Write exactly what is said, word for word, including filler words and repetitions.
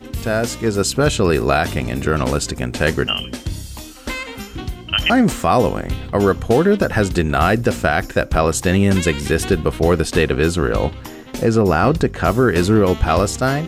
task is especially lacking in journalistic integrity. I'm following a reporter that has denied the fact that Palestinians existed before the State of Israel is allowed to cover Israel-Palestine